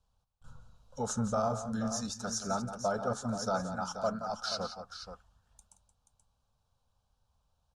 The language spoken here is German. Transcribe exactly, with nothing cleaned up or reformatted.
Offenbar will sich das Land weiter von seinen Nachbarn abschotten.